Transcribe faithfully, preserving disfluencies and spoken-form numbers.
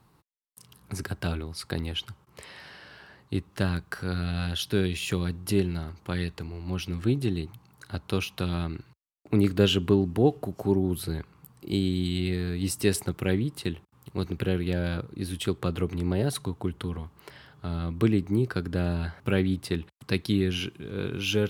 Изготавливался, конечно. Итак, э, что еще отдельно поэтому можно выделить? А то, что у них даже был бог кукурузы и, естественно, правитель. Вот, например, я изучил подробнее майяскую культуру. Э, Были дни, когда правитель такие ж- э,